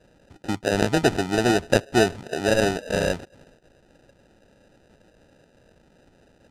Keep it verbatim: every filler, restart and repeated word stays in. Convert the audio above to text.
benefit of a very effective